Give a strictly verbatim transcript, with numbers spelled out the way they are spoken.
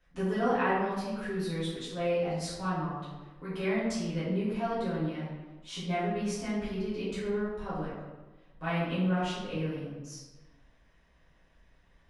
The little Admiralty cruisers, which lay at Esquimalt, were guaranteed that New Caledonia should never be stampeded into a republic by an inrush of aliens.